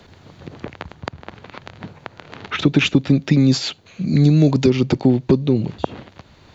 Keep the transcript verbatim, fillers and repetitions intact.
что ты что ты ты не не мог даже такого подумать